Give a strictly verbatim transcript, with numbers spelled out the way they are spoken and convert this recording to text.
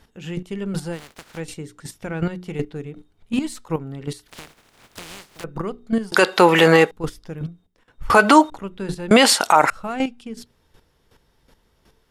жителям занятых российской стороной территорий. Есть скромные листки, добротно изготовленные постеры. В ходу крутой замес архаики